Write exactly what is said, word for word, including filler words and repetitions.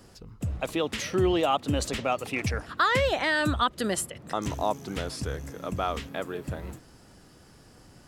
I feel truly optimistic about the future. I am optimistic. I'm optimistic about everything.